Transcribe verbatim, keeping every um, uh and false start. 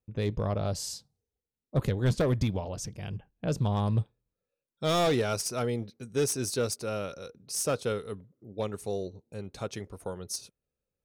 they brought us... Okay, we're going to start with Dee Wallace again as Mom. Oh, yes. I mean, this is just uh, such a, a wonderful and touching performance